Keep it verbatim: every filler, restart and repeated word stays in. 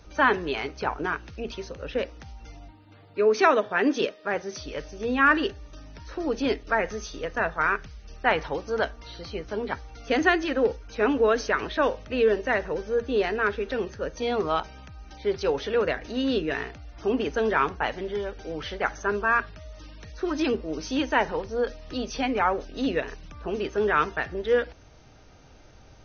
暂免缴纳预提所得税，有效的缓解外资企业资金压力，促进外资企业在华再投资的持续增长。前三季度全国享受利润再投资递延纳税政策金额是九十六点一亿元，同比增长百分之五十点三八，促进股息再投资一千点五亿元，同比增长百分之